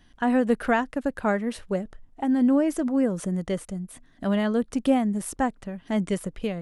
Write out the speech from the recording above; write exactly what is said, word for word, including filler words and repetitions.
I heard the crack of a carter's whip and the noise of wheels in the distance, and when I looked again the spectre had disappeared.